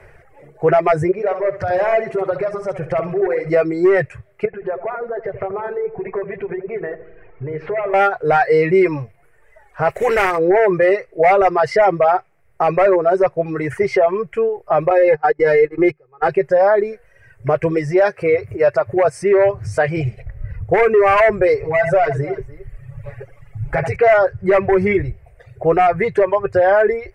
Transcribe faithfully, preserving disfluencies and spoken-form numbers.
kuna mazingira ambayo tayari tunatakiwa sasa tutambue jamii yetu. Kitu cha kwanza cha thamani kuliko vitu vingine ni swala la elimu. Hakuna ng'ombe wala mashamba ambayo unaweza kumrithisha mtu ambaye hajaelimika. Maana tayari matumizi yake yatakuwa sio sahihi. Kwa hiyo ni waombe wazazi katika jambo hili, kuna vitu ambavyo tayari